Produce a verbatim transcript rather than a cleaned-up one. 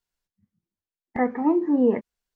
Претензії